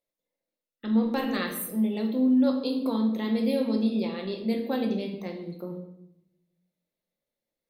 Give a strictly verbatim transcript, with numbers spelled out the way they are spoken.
A Montparnasse, nell'autunno, incontra Amedeo Modigliani, del quale diventa amico.